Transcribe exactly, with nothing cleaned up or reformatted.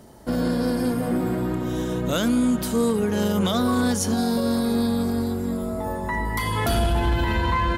अंथोड माझं